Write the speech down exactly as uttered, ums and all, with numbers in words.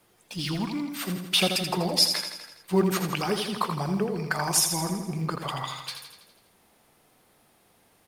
Die Juden von Pjatigorsk wurden vom gleichen Kommando im Gaswagen umgebracht.